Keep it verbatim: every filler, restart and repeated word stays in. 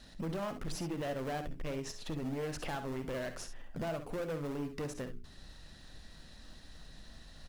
Mordaunt proceeded at a rapid pace to the nearest cavalry barracks, about a quarter of a league distant.